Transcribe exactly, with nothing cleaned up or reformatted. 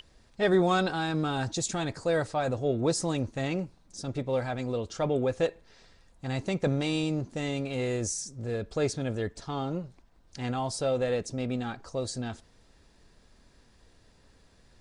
Hey everyone, I'm uh, just trying to clarify the whole whistling thing. Some people are having a little trouble with it, and I think the main thing is the placement of their tongue, and also that it's maybe not close enough